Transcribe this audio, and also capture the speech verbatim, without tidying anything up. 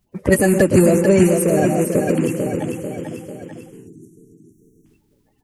representativa traída de esta película.